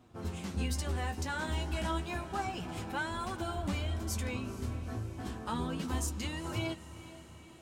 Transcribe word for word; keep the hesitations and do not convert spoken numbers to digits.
You still have time, get on your way, follow the wind stream. All you must do is